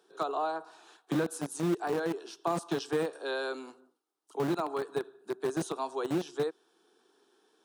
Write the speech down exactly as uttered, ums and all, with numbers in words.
colère. Puis là, tu te dis, aïe, aïe, je pense que je vais, euh, au lieu de, de peser sur envoyer, je vais